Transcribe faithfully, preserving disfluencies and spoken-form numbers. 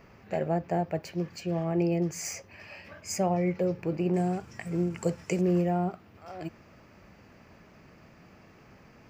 తర్వాత పచ్చిమిర్చి, onions, salt, పుదీనా అండ్ కొత్తిమీర,